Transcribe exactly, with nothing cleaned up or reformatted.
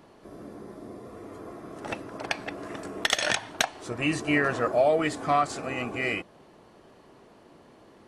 So these gears are always constantly engaged.